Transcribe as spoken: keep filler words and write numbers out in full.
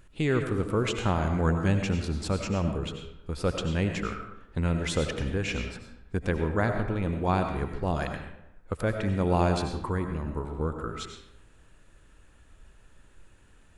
Here, for the first time, were inventions in such numbers, of such a nature, and under such conditions, that they were rapidly and widely applied, affecting the lives of a great number of workers.